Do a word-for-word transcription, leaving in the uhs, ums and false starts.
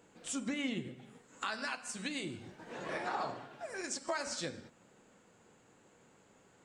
To be or not to be? You know, it's a question.